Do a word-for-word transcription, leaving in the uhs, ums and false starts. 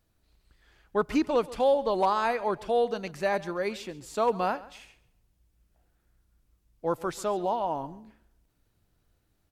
where people have told a lie or told an exaggeration so much or for so long